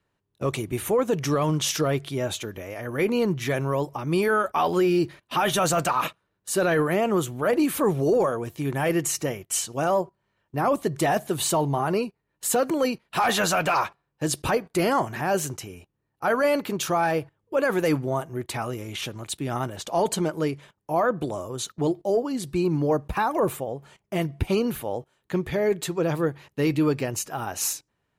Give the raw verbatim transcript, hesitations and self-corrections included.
Okay, before the drone strike yesterday, Iranian General Amir Ali Hajizadeh said Iran was ready for war with the United States. Well, now with the death of Soleimani, suddenly Hajizadeh has piped down, hasn't he? Iran can try whatever they want in retaliation, let's be honest. Ultimately, our blows will always be more powerful and painful compared to whatever they do against us.